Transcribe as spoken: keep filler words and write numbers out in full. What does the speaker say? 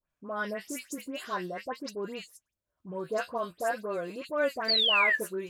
मानसीक स्थिती हाल्ल्या ताची बरीच. म्हज्या खोमसार गळयली पळय ताणें लाळ सगळी.